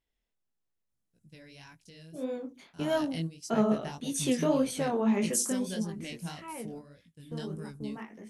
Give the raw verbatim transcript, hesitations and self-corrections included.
嗯，因为 uh, 呃，比起肉馅儿，我还是更喜欢吃菜的，所以我才会买的